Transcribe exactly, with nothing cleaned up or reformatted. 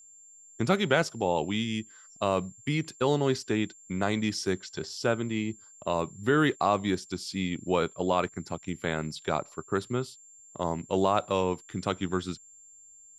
Kentucky basketball, we uh, beat Illinois State ninety-six to seventy. Uh, very obvious to see what a lot of Kentucky fans got for Christmas. Um, a lot of Kentucky versus